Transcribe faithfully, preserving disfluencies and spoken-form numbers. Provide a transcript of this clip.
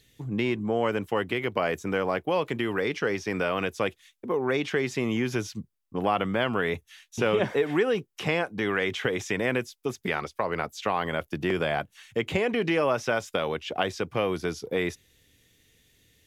need more than four gigabytes. And they're like, well, it can do ray tracing though. And it's like, yeah, but ray tracing uses a lot of memory. So yeah. It really can't do ray tracing. And it's, let's be honest, probably not strong enough to do that. It can do D L S S though, which I suppose is a